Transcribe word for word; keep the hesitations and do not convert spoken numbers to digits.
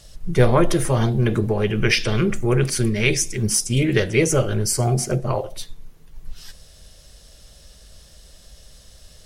Der heute vorhandene Gebäudebestand wurde zunächst im Stil der Weserrenaissance erbaut.